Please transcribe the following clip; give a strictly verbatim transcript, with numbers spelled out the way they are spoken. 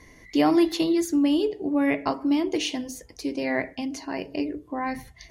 The only changes made were augmentations to their anti-aircraft